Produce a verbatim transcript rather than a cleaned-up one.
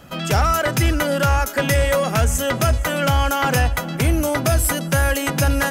चार दिन राख लियो हस बतलाना रे, इनू बस तली तन